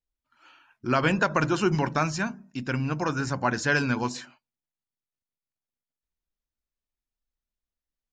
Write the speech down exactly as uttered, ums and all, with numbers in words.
La venta perdió su importancia y terminó por desaparecer el negocio.